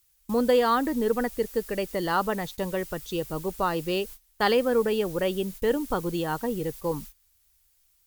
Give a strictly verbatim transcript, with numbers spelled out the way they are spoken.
முந்தைய ஆண்டு நிறுவனத்திற்கு கிடைத்த லாப நஷ்டங்கள் பற்றிய பகுப்பாய்வே தலைவருடைய உரையின் பெரும் பகுதியாக இருக்கும்.